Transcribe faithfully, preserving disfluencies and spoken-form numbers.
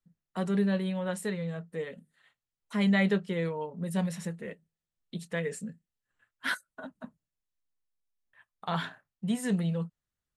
アドレナリンを出せるようになって、体内時計を目覚めさせていきたいですね。あ、リズムに乗っ